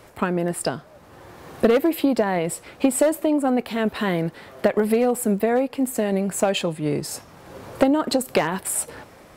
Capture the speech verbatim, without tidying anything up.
Prime Minister. But every few days he says things on the campaign that reveal some very concerning social views. They're not just gaffes,